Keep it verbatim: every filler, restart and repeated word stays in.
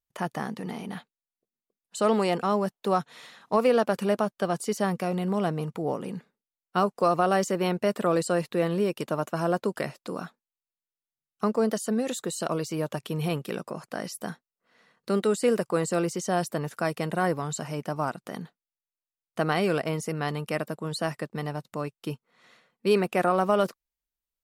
hätääntyneinä. Solmujen auettua oviläpät lepattavat sisäänkäynnin molemmin puolin. Aukkoa valaisevien petrolisoihtujen liekit ovat vähällä tukehtua. On kuin tässä myrskyssä olisi jotakin henkilökohtaista. Tuntuu siltä, kuin se olisi säästänyt kaiken raivonsa heitä varten. Tämä ei ole ensimmäinen kerta, kun sähköt menevät poikki. Viime kerralla valot